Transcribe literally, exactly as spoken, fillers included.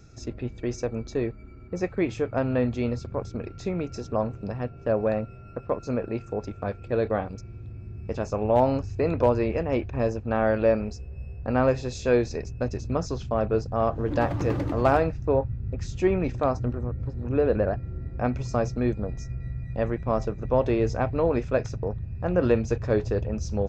S C P three seventy-two is a creature of unknown genus approximately two meters long from the head to tail, weighing approximately forty-five kilograms. It has a long, thin body and eight pairs of narrow limbs. Analysis shows its, that its muscle fibers are redacted, allowing for extremely fast and, and precise movements. Every part of the body is abnormally flexible, and the limbs are coated in small